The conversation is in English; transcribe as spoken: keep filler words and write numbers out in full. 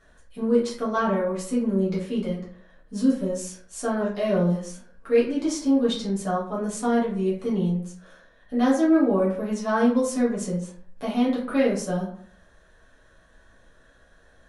in which the latter were signally defeated, Xuthus, son of Aeolus, greatly distinguished himself on the side of the Athenians, and as a reward for his valuable services, the hand of Creusa,